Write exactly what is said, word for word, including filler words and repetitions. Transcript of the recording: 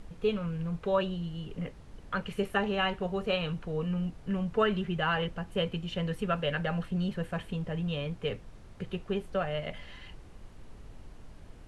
te non, non puoi, anche se sai che hai poco tempo, non, non puoi liquidare il paziente dicendo sì va bene abbiamo finito e far finta di niente, perché questo è